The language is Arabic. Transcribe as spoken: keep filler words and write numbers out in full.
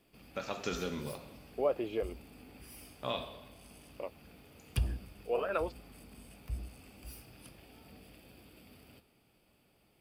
دخلت الجيم بقى وقت الجيم اه اه والله انا وسط